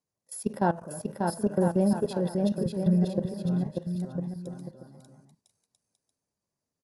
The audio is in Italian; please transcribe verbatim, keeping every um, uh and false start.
Si calcola si calcola presenti presenti